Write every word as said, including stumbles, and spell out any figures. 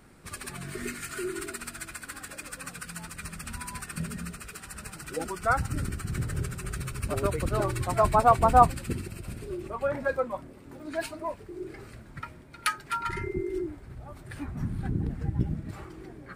Bukod ka? Pasok, pasok, pasok, pasok, pasok. Bago yung cellphone mo. Bago yung cellphone mo.